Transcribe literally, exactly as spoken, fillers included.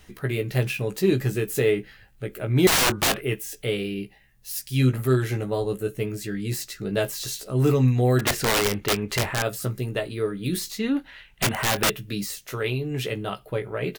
pretty intentional too, because it's a like a mirror, but it's a skewed version of all of the things you're used to, and that's just a little more disorienting to have something that you're used to and have it be strange and not quite right.